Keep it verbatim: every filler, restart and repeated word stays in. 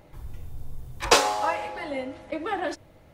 Hoi, ik ben Lin. Ik ben Ros.